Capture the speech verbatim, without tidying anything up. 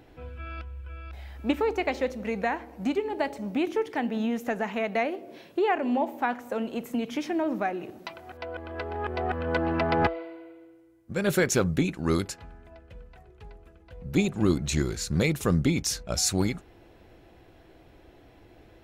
Before we take a short breather, did you know that beetroot can be used as a hair dye? Here are more facts on its nutritional value. Benefits of beetroot. Beetroot juice made from beets, a sweet,